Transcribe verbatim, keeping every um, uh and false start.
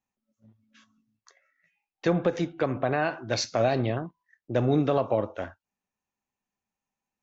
Té un petit campanar d'espadanya damunt de la porta.